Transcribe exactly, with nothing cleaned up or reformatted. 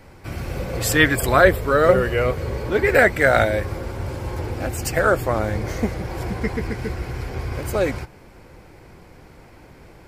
You saved its life, bro. There we go. Look at that guy. That's terrifying. That's like...